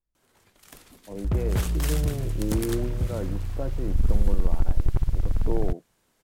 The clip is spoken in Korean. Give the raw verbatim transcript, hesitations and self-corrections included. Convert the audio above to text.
어, 이게 시즌 오인가 육까지 있던 걸로 알아요. 이것도